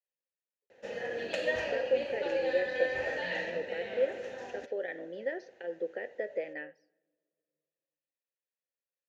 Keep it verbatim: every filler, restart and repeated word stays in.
Va conquerir diverses parts neopàtries que foren unides al ducat d'Atenes.